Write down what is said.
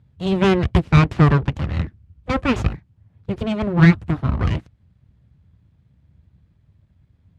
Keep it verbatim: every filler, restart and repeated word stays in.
even if that photo beginner. No pressure. You can even walk the hallway.